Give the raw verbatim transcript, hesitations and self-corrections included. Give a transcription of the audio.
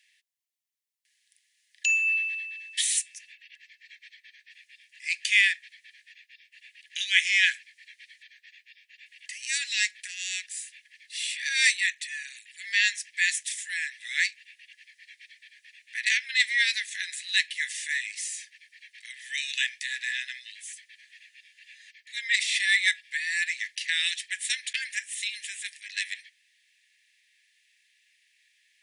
Psst. Hey, kid. Over here. Do you like dogs? Sure you do. We're man's best friend, right? But how many of your other friends lick your face? Or roll in dead animals? We may share your bed or your couch, but sometimes it seems as if we live in